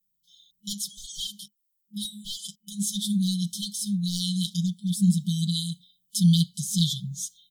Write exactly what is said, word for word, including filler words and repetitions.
it's really like in such a way that takes away the other person's ability to make decisions.